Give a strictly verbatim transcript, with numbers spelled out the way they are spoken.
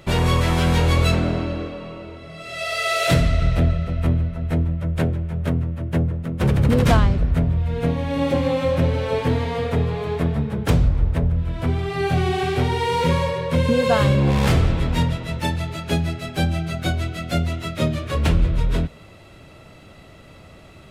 New vibe. New vibe.